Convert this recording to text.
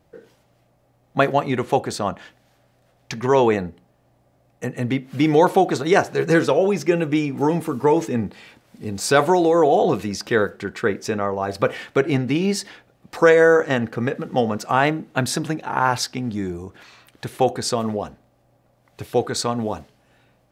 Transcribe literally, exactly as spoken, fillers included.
might want you to focus on, to grow in, and, and be, be more focused on. Yes, there, there's always going to be room for growth in, in several or all of these character traits in our lives. But, but in these prayer and commitment moments, I'm, I'm simply asking you to focus on one, to focus on one.